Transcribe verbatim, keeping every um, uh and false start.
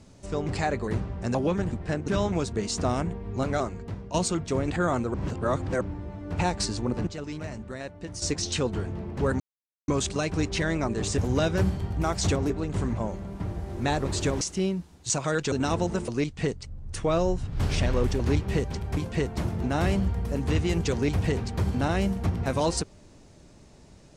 film category, and the woman who penned the film was based on, Lung Ung, also joined her on the Rock Bear. Pax is one of Angelina and Brad Pitt's six children, who are most likely cheering on their sibling. eleven. Knox Jolie Bling from Home. Maddox Jolie sixteen. Zahara Jolie novel The Philippe Pitt. twelve. Shiloh Jolie Pitt, B. Pitt. nine. And Vivian Jolie Pitt, nine, have also